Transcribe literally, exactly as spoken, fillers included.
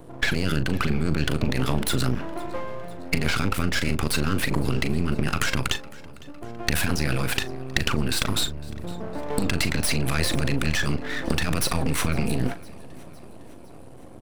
Schwere, dunkle Möbel drücken den Raum zusammen. In der Schrankwand stehen Porzellanfiguren, die niemand mehr abstaubt. Der Fernseher läuft, der Ton ist aus. Untertitel ziehen weiß über den Bildschirm und Herberts Augen folgen ihnen.